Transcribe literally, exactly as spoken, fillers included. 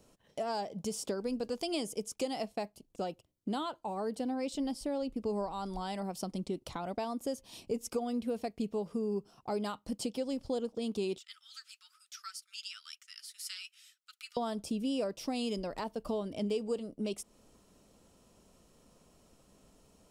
uh, disturbing. But the thing is, it's going to affect, like, not our generation necessarily, people who are online or have something to counterbalance this. It's going to affect people who are not particularly politically engaged and older people who trust media like this, who say, but people on T V are trained and they're ethical and, and they wouldn't make